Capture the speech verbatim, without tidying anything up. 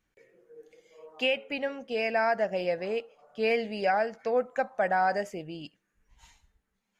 கேட்பினும் கேளா தகையவே; கேள்வியால் தோட்கப் படாத செவி